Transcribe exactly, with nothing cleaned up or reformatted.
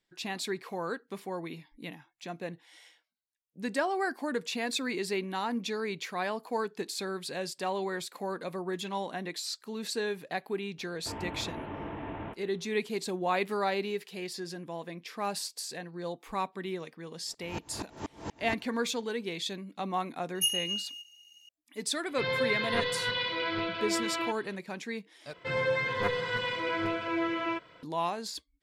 Chancery Court, before we, you know, jump in. The Delaware Court of Chancery is a non-jury trial court that serves as Delaware's court of original and exclusive equity jurisdiction. It adjudicates a wide variety of cases involving trusts and real property, like real estate, and commercial litigation, among other things. It's sort of a preeminent business court in the country. Laws